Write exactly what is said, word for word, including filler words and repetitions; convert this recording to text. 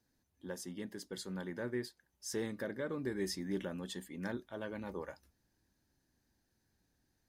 Las siguientes personalidades se encargaron de decidir la noche final a la ganadora.